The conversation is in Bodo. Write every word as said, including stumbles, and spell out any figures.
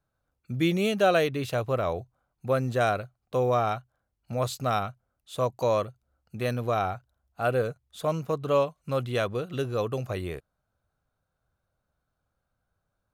बिनि दालाय दैसाफोराव बंजार, तवा, मचना, शकर, देनवा आरो सोनभद्र नदियाँबो लोगोआव दंफायो।